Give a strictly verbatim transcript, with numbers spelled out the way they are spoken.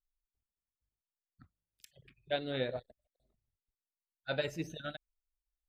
Che anno era? Vabbè, sì, se non è